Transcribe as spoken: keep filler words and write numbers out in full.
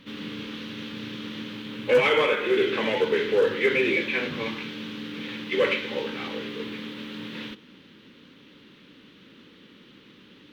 All I want to do is come over before. You're meeting at ten o'clock? You want you to come over now.